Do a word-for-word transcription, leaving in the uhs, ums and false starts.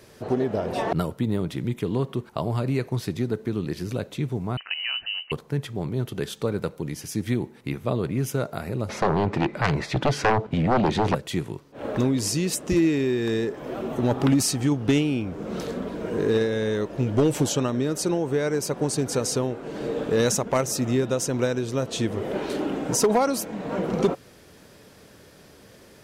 Impunidade. Na opinião de Michelotto, a honraria concedida pelo Legislativo marca um importante momento da história da Polícia Civil e valoriza a relação entre a instituição e o Legislativo. Não existe uma Polícia Civil bem, é, com bom funcionamento se não houver essa conscientização, essa parceria da Assembleia Legislativa. São vários